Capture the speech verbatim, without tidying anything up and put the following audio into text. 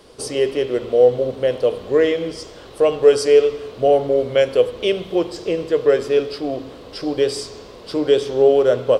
associated with more movement of grains from Brazil, more movement of inputs into Brazil through, through, this, through this road and